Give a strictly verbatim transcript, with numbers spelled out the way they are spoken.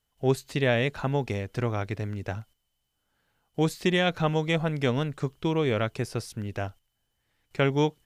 오스트리아의 감옥에 들어가게 됩니다. 오스트리아 감옥의 환경은 극도로 열악했었습니다. 결국